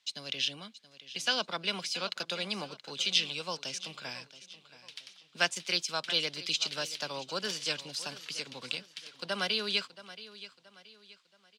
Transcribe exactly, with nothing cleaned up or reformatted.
режима, писал о проблемах сирот, которые не могут получить жилье в Алтайском крае. двадцать третьего апреля две тысячи двадцать второго года задержаны в Санкт-Петербурге, куда Мария уехала.